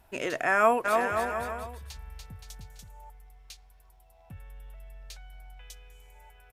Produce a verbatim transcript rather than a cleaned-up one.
it out. out.